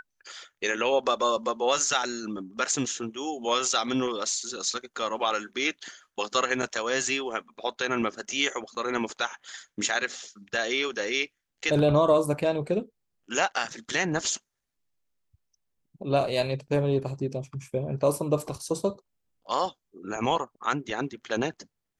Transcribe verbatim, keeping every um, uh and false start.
يعني اللي هو ب- ب- ب- بوزع الم- برسم الصندوق وبوزع منه أس- اسلاك الكهرباء على البيت، واختار هنا توازي، وبحط هنا المفاتيح، وبختار هنا مفتاح مش عارف ده ايه وده ايه كده. الاناره قصدك يعني وكده؟ لا، في البلان نفسه. لا يعني انت بتعمل ايه تحديدا؟ عشان مش فاهم انت اصلا ده في تخصصك. اه، العمارة عندي عندي بلانات.